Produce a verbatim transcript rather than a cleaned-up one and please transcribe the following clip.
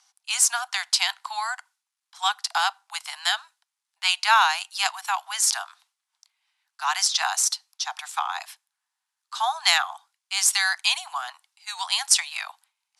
Is not their tent cord plucked up within them? They die, yet without wisdom. God is just. Chapter five. Call now. Is there anyone who will answer you?